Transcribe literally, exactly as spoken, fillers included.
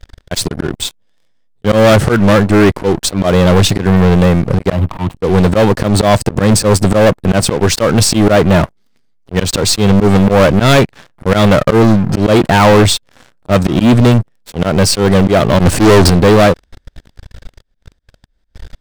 bachelor groups. You know, I've heard Mark Drury quote somebody, and I wish I could remember the name of the guy who quotes, but when the velvet comes off, the brain cells develop, and that's what we're starting to see right now. You're going to start seeing them moving more at night, around the early, the late hours of the evening, so you're not necessarily going to be out on the fields in daylight.